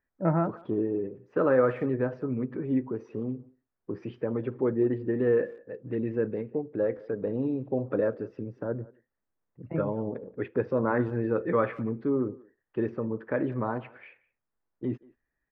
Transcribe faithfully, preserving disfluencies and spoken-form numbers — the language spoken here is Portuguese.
Aham. Porque, sei lá, eu acho o universo muito rico, assim. O sistema de poderes dele é, é- deles é bem complexo, é bem completo, assim, sabe? Sim. Então, os personagens eu eu acho muito que eles são muito carismáticos.